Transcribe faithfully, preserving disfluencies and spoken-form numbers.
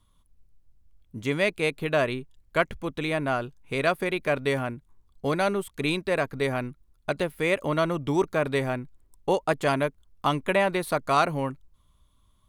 ਜਿਵੇਂ ਕਿ ਖਿਡਾਰੀ ਕਠਪੁਤਲੀਆਂ ਨਾਲ ਹੇਰਾਫੇਰੀ ਕਰਦੇ ਹਨ, ਉਨ੍ਹਾਂ ਨੂੰ ਸਕ੍ਰੀਨ 'ਤੇ ਰੱਖਦੇ ਹਨ ਅਤੇ ਫਿਰ ਉਨ੍ਹਾਂ ਨੂੰ ਦੂਰ ਕਰਦੇ ਹਨ, ਉਹ ਅਚਾਨਕ ਅੰਕੜਿਆਂ ਦੇ ਸਾਕਾਰ ਹੋਣ